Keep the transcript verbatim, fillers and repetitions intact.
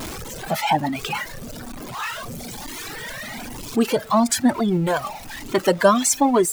of heaven again. Wow. We can ultimately know that the gospel was